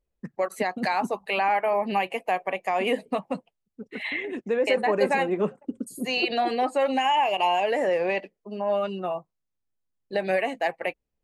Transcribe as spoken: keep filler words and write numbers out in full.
Por si acaso, claro, no hay que estar precavido. Debe ser Esas por eso, cosas, digo. sí, no, no son nada agradables de ver. No, no. Lo mejor es estar precavido.